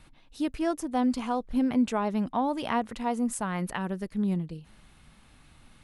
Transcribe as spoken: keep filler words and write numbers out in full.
he appealed to them to help him in driving all the advertising signs out of the community.